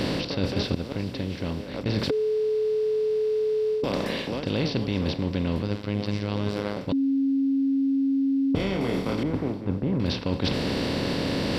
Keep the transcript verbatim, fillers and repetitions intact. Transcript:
surface of the printing drum is exposed. The laser beam is moving over the printing drum while the beam is focused